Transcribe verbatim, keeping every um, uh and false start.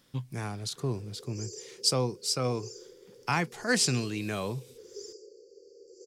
Nah, that's cool. That's cool, man. So, so I personally know